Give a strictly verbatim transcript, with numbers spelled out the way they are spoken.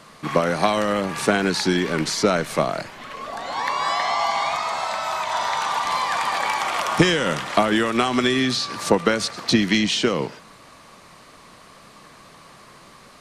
by horror, fantasy, and sci-fi. Here are your nominees for Best T V Show.